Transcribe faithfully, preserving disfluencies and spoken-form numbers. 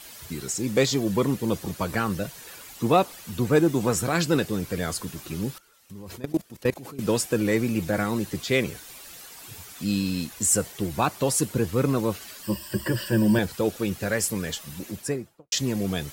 и беше обърнато на пропаганда. Това доведе до възраждането на италианското кино, но в него потекоха и доста леви либерални течения. И за това то се превърна в, в такъв феномен, в толкова интересно нещо. Оцели точния момент.